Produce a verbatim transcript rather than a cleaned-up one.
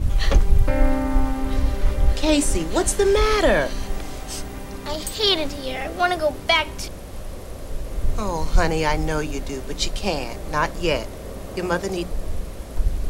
Casey, what's the matter? I hate it here. I want to go back to... Oh, honey, I know you do, but you can't. Not yet. Your mother needs...